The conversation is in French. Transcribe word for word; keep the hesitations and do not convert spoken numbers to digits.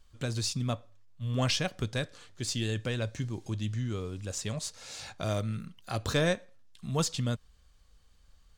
place de cinéma moins cher peut-être que s'il n'y avait pas eu la pub au début euh, de la séance. Euh, après, moi ce qui m'intéresse,